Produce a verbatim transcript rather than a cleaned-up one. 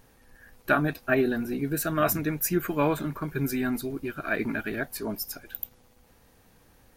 Damit eilen sie gewissermaßen dem Ziel voraus und kompensieren so ihre eigene Reaktionszeit.